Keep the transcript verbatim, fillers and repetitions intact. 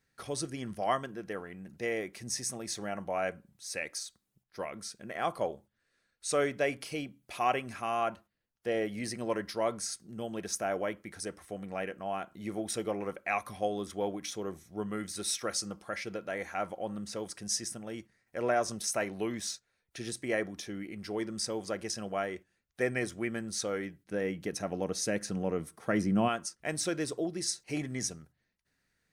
because of the environment that they're in, they're consistently surrounded by sex, drugs, and alcohol. So they keep partying hard. They're using a lot of drugs normally to stay awake because they're performing late at night. You've also got a lot of alcohol as well, which sort of removes the stress and the pressure that they have on themselves consistently. It allows them to stay loose, to just be able to enjoy themselves, I guess, in a way. Then there's women, so they get to have a lot of sex and a lot of crazy nights. And so there's all this hedonism.